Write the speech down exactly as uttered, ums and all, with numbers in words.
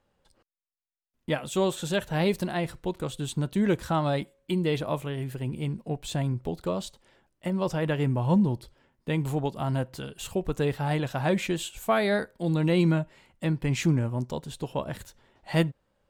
Ja, zoals gezegd, hij heeft een eigen podcast. Dus natuurlijk gaan wij in deze aflevering in op zijn podcast. En wat hij daarin behandelt. Denk bijvoorbeeld aan het uh, schoppen tegen heilige huisjes, FIRE, ondernemen en pensioenen. Want dat is toch wel echt het